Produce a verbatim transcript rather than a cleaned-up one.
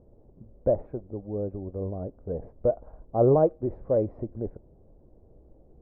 better the word order like this, but I like this phrase significant.